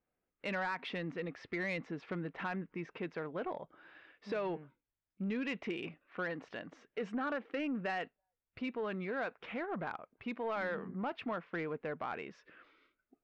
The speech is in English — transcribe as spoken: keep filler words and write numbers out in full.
interactions and experiences from the time that these kids are little. So mm-hmm. nudity, for instance, is not a thing that people in Europe care about. People are mm-hmm. much more free with their bodies.